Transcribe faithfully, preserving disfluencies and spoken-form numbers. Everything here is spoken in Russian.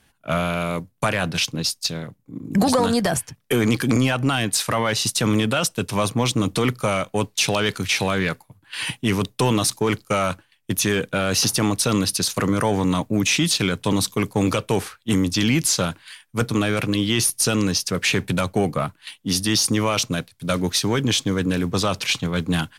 э, порядочность. Google не, не даст. Ни, ни одна цифровая система не даст. Это возможно только от человека к человеку. И вот то, насколько эти э, системы ценностей сформирована у учителя, то, насколько он готов ими делиться, в этом, наверное, есть ценность вообще педагога. И здесь неважно, это педагог сегодняшнего дня, либо завтрашнего дня.